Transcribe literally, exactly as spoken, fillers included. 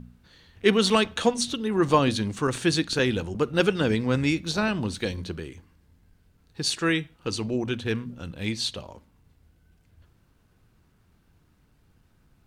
It was like constantly revising for a physics A-level, but never knowing when the exam was going to be. History has awarded him an A star.